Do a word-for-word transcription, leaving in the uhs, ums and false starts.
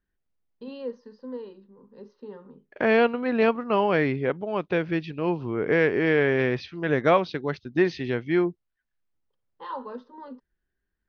Isso, isso mesmo, esse filme. É, eu não me lembro não, aí. É bom até ver de novo. É, é, esse filme é legal, você gosta dele, você já viu? É, eu gosto muito.